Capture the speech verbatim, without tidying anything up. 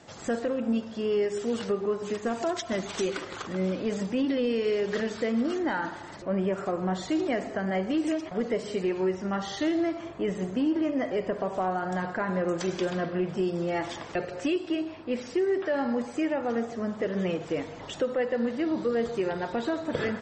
Сотрудники службы госбезопасности избили гражданина. Он ехал в машине, остановили, вытащили его из машины, избили. Это попало на камеру видеонаблюдения аптеки. И все это муссировалось в интернете. Что по этому делу было сделано? Пожалуйста,